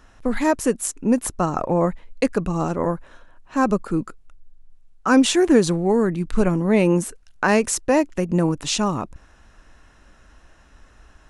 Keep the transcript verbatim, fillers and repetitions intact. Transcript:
Perhaps it's Mitzpah or Ichabod or Habakkuk. I'm sure there's a word you put on rings. I expect they'd know at the shop.